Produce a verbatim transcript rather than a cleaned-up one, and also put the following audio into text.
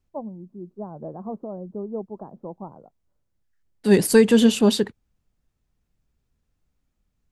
蹦一句这样的，然后所有人就又不敢说话了。对，所以就是说是